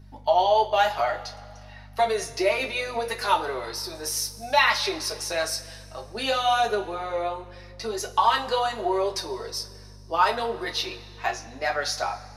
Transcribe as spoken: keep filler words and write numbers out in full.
all by heart. From his debut with the Commodores to the smashing success of We Are the World to his ongoing world tours, Lionel Richie has never stopped.